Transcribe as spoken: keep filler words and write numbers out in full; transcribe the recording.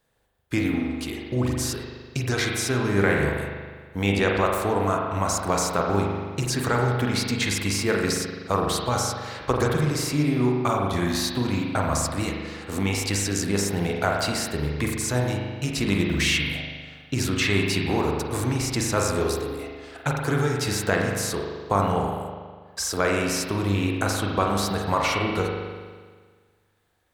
Переулки, улицы и даже целые районы. Медиаплатформа «Москва с тобой» и цифровой туристический сервис «Руспас» подготовили серию аудиоисторий о Москве вместе с известными артистами, певцами и телеведущими. Изучайте город вместе со звездами. Открывайте столицу по-новому. Свои истории о судьбоносных маршрутах